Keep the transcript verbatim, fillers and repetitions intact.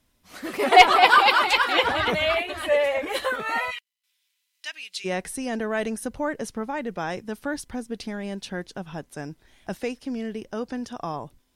Amazing. W G X C underwriting support is provided by the First Presbyterian Church of Hudson, a faith community open to all.